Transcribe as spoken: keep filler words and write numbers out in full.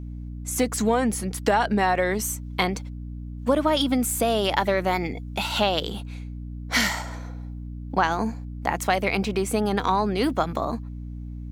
six one since that matters. And what do I even say other than, hey? Well, that's why they're introducing an all-new Bumble.